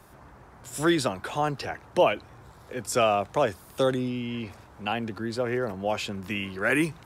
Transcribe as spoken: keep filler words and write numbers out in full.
freeze on contact, but it's uh, probably thirty-nine degrees out here, and I'm washing the, ready?